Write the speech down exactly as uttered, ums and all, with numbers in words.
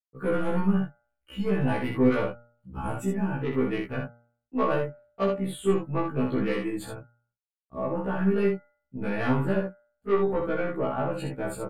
गरौँमा खिया लागेको र भाँचिन आँटेको देख्दा मलाई अति शोकमग्न तुल्याइदिन्छ। अब त हामीलाई नयाँ औजार र उपकरणको आवश्यकता छ।